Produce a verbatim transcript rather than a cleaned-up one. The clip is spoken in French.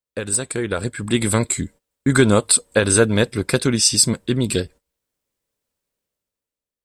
Elles accueillent la République vaincue; huguenotes, elles admettent le catholicisme émigré.